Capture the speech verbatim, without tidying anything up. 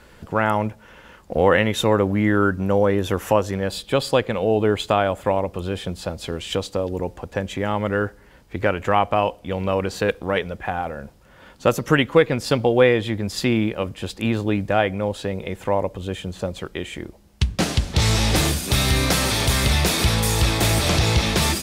ground or any sort of weird noise or fuzziness, just like an older style throttle position sensor. It's just a little potentiometer. If you got a dropout, you'll notice it right in the pattern. So that's a pretty quick and simple way, as you can see, of just easily diagnosing a throttle position sensor issue.